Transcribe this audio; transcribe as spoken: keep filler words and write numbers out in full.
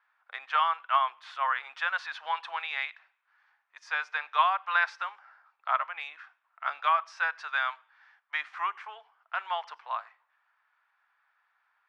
In John, um, sorry, in Genesis one twenty-eight, it says, "Then God blessed them," Adam and Eve, "and God said to them, 'Be fruitful and multiply.'"